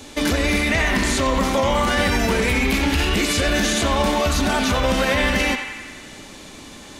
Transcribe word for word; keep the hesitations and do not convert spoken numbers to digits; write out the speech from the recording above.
Clean and sober, born and awake. He said his soul was not troubled.